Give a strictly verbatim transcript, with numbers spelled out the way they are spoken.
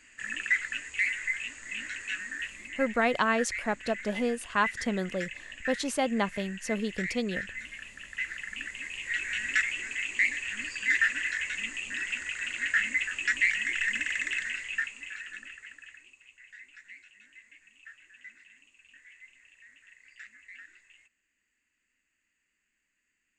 Her bright eyes crept up to his half timidly, but she said nothing, so he continued.